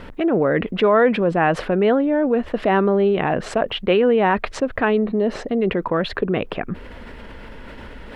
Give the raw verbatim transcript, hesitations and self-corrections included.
In a word, George was as familiar with the family as such daily acts of kindness and intercourse could make him.